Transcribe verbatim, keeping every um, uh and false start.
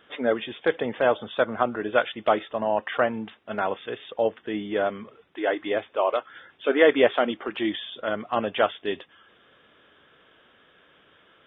there, which is fifteen thousand seven hundred, is actually based on our trend analysis of the um, the A B S data. So the A B S only produce um, unadjusted